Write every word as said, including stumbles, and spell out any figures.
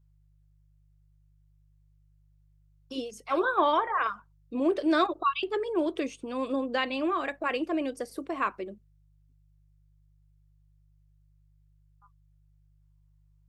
Isso. É uma hora. Muito. Não, quarenta minutos. Não, não dá nem uma hora, quarenta minutos. É super rápido.